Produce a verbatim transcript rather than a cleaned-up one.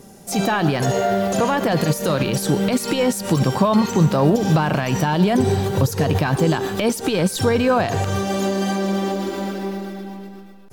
Italian. Trovate altre storie su sbs.com.au barra Italian o scaricate la S B S Radio app.